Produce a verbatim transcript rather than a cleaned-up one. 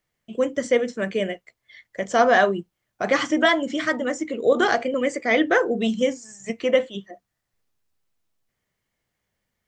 وانت ثابت في مكانك. كانت صعبة قوي. بعد كده حسيت بقى ان في حد ماسك الأوضة اكنه ماسك علبة وبيهز كده فيها.